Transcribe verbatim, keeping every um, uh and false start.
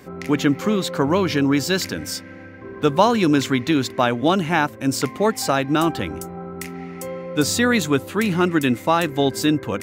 which improves corrosion resistance. The volume is reduced by one half and supports side mounting. The series with three hundred five volts input